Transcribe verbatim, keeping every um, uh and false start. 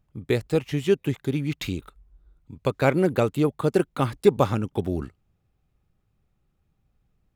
بہتر چھ ز تُہۍ کٔرِو یہ ٹھیک۔ بہٕ کرٕ نہٕ غلطیو خٲطرٕ کانٛہہ تہ بہانہٕ قبول۔